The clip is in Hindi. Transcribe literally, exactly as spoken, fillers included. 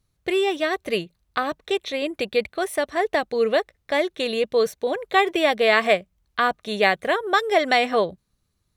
प्रिय यात्री, आपके ट्रेन टिकट को सफलतापूर्वक कल के लिए पोस्टपोन कर दिया गया है। आपकी यात्रा मंगलमय हो!